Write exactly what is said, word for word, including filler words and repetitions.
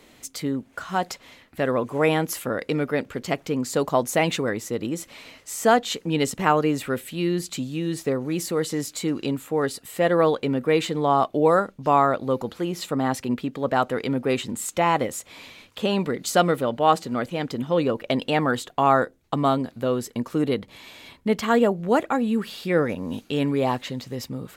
to cut federal grants for immigrant-protecting so-called sanctuary cities. Such municipalities refuse to use their resources to enforce federal immigration law or bar local police from asking people about their immigration status. Cambridge, Somerville, Boston, Northampton, Holyoke, and Amherst are among those included. Natalia, what are you hearing in reaction to this move?